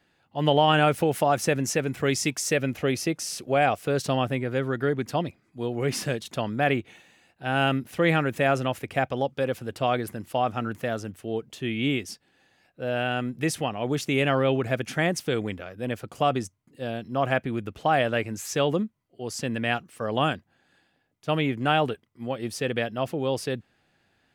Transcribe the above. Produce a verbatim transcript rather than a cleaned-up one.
On the line, oh four five seven, seven three six, seven three six. Wow, first time I think I've ever agreed with Tommy. We'll research, Tom. Matty, um, three hundred thousand off the cap, a lot better for the Tigers than five hundred thousand for two years. Um, this one, I wish the N R L would have a transfer window. Then if a club is uh, not happy with the player, they can sell them or send them out for a loan. Tommy, you've nailed it. What you've said about Noffa, well said.